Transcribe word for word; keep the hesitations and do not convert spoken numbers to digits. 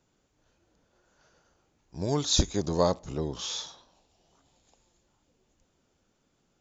мультики два плюс